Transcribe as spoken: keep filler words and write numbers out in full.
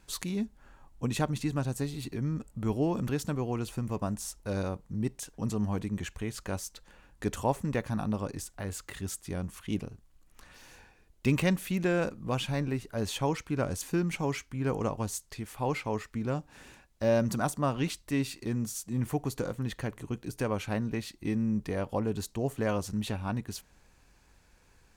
Und ich habe mich diesmal tatsächlich im Büro, im Dresdner Büro des Filmverbands äh, mit unserem heutigen Gesprächsgast getroffen, der kein anderer ist als Christian Friedl. Den kennen viele wahrscheinlich als Schauspieler, als Filmschauspieler oder auch als T V-Schauspieler. Ähm, zum ersten Mal richtig ins, in den Fokus der Öffentlichkeit gerückt ist er wahrscheinlich in der Rolle des Dorflehrers in Michael Hanekes